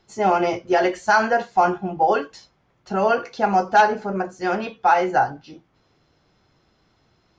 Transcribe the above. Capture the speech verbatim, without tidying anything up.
di Alexander von Humboldt, Troll chiamò tali formazioni paesaggi.